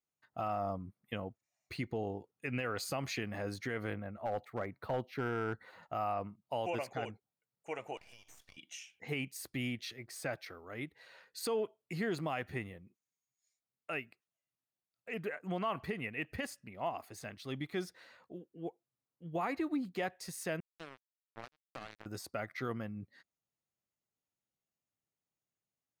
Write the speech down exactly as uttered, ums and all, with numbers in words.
um, you know, people in their assumption has driven an alt-right culture, um, all quote this unquote, kind of quote unquote hate speech, hate speech, et cetera. Right. So here's my opinion. Like, it, well, not opinion. It pissed me off essentially because w- why do we get to send the spectrum and